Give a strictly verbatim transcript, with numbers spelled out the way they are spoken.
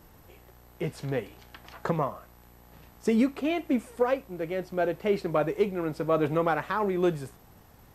It's me. Come on. See, you can't be frightened against meditation by the ignorance of others, no matter how religious